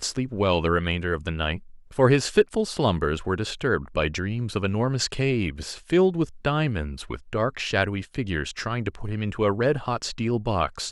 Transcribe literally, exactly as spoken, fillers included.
sleep well the remainder of the night, for his fitful slumbers were disturbed by dreams of enormous caves filled with diamonds, with dark shadowy figures trying to put him into a red-hot steel box